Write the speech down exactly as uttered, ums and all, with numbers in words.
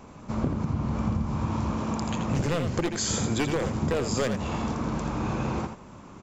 Гран-прикс дзюдо Казань.